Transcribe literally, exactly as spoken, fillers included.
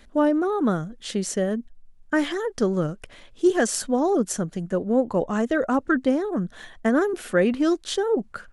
"Why, Mamma," she said, "I had to look. He has swallowed something that won't go either up or down, and I'm afraid he'll choke."